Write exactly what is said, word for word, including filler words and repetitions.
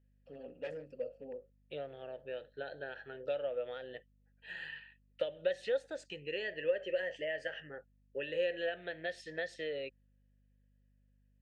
فول لازم تبقى فول. يا نهار ابيض، لا ده احنا نجرب يا معلم. طب بس يا اسطى اسكندريه دلوقتي بقى هتلاقيها زحمه، واللي هي لما الناس ناس